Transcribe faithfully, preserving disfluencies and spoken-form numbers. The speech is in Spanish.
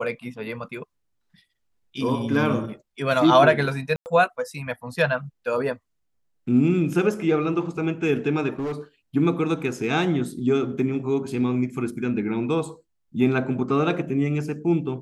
por X o Y motivo. Oh, Y, claro. y bueno, Sí, ahora que pues. los intento jugar, pues sí, me funcionan, todo bien. Mm, sabes que ya hablando justamente del tema de juegos, yo me acuerdo que hace años yo tenía un juego que se llamaba Need for Speed Underground dos y en la computadora que tenía en ese punto